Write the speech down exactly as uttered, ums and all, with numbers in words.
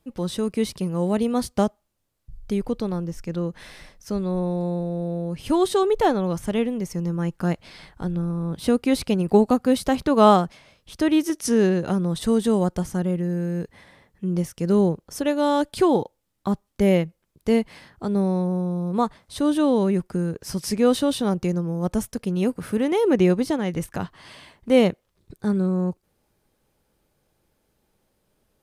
憲法昇級試験が終わりましたっていうことなんですけど、その表彰みたいなのがされるんですよね、毎回。あの昇級試験に合格した人が一人ずつあの賞状を渡されるんですけど、それが今日あって、であのー、まあ賞状をよく卒業証書なんていうのも渡すときによくフルネームで呼ぶじゃないですか。であのー